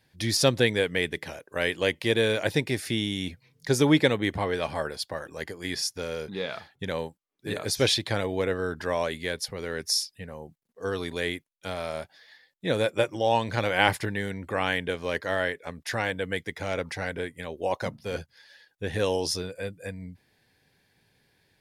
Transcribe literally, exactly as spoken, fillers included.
do something that made the cut, right? Like get a, I think if he, because the weekend will be probably the hardest part, like at least the, yeah, you know, yes. especially kind of whatever draw he gets, whether it's, you know, early, late, uh, you know, that, that long kind of afternoon grind of like, all right, I'm trying to make the cut. I'm trying to, you know, walk up the, the hills and, and, and